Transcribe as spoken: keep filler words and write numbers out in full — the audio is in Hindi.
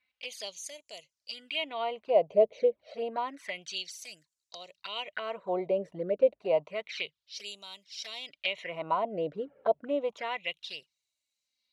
इस अवसर पर इंडियन ऑयल के अध्यक्ष श्रीमान संजीव सिंह और आर आर होल्डिंग्स लिमिटेड के अध्यक्ष श्रीमान शायन एफ रहमान ने भी अपने विचार रखे।